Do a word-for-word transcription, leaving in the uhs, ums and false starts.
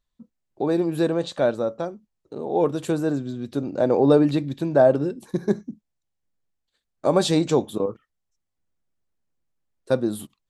O benim üzerime çıkar zaten. E, Orada çözeriz biz bütün hani olabilecek bütün derdi. Ama şeyi çok zor. Tabii z-